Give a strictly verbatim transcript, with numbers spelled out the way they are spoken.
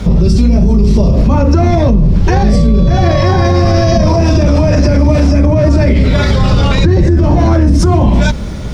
Let's do that. Who the fuck? My dog. Hey, hey, hey, hey, wait a second, wait a second, wait a second, wait a second. This is the hardest song.